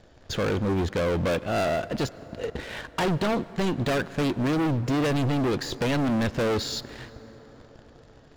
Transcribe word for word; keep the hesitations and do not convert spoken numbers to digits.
as far as movies go, but uh, just I don't think Dark Fate really did anything to expand the mythos